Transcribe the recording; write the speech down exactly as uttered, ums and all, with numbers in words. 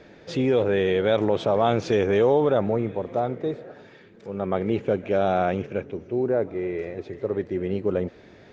De ver los avances de obra muy importantes, una magnífica infraestructura que el sector vitivinícola